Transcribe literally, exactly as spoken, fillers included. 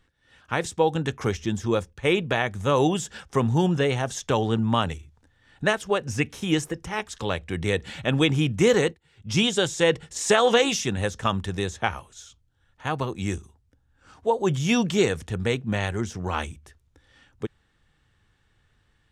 I've spoken to Christians who have paid back those from whom they have stolen money. And that's what Zacchaeus the tax collector did. And when he did it, Jesus said, "Salvation has come to this house." How about you? What would you give to make matters right?